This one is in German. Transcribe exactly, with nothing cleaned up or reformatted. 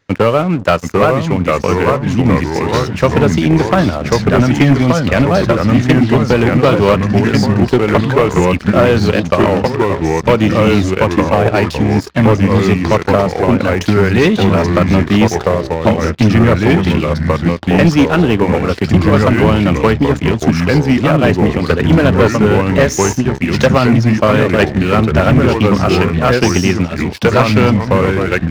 Und Hörer, das und war die schon die Folge siebenundsiebzig. Ich hoffe, dass sie Ihnen gefallen hat. Dann empfehlen Sie uns gerne weiter. Dann empfehlen Sie uns überall dort, wo es gute Podcasts gibt. Also etwa auf Spotify, Spotify, iTunes, Amazon Music, Podcast und natürlich, last but not least, auf Ingenieur punkt de. Wenn Sie Anregungen oder Kritik äußern wollen, dann freue ich mich auf Ihre Zuschauer. Sie erreichen mich unter der E-Mail-Adresse s, Stefan in diesem Fall, direkt daran geschrieben, Asche, wie Asche gelesen, also Sasche,